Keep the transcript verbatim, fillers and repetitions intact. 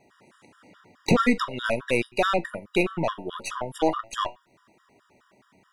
推動兩地加強經貿和創科合作